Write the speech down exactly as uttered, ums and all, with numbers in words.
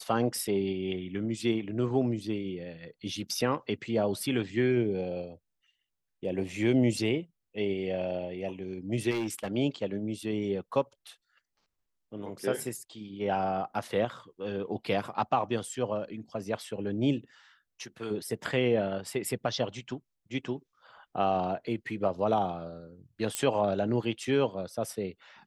Sphinx et le musée, le nouveau musée euh, égyptien. Et puis, il y a aussi le vieux, euh, il y a le vieux musée et euh, il y a le musée islamique, il y a le musée copte. Donc, okay. Ça, c'est ce qu'il y a à faire euh, au Caire. À part, bien sûr, une croisière sur le Nil, tu peux, c'est très, euh, c'est, c'est pas cher du tout, du tout. Euh, et puis, bah, voilà, euh, bien sûr, euh, la nourriture, ça, c'est